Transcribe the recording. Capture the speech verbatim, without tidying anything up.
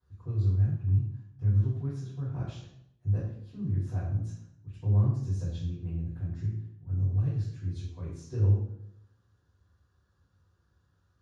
The clothes around me, their little voices were hushed, and that peculiar silence which belongs to such an evening in the country when the lightest trees are quite still,